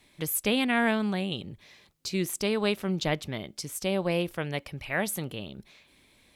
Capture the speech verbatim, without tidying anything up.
to stay in our own lane, to stay away from judgment, to stay away from the comparison game.